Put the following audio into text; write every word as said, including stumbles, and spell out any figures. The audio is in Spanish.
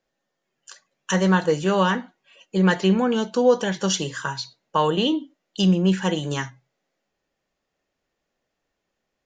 Además de Joan, el matrimonio tuvo otras dos hijas, Pauline y Mimí Fariña.